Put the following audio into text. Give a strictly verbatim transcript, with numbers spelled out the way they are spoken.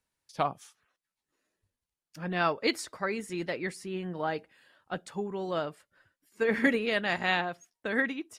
It's tough. I know. It's crazy that you're seeing like a total of thirty and a half, thirty